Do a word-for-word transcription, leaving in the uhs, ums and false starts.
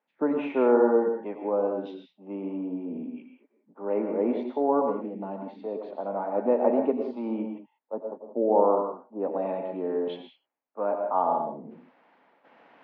pretty sure it was the Gray Race Tour, maybe in ninety-six. I don't know. I, did, I didn't get to see like before the Atlantic years, but um,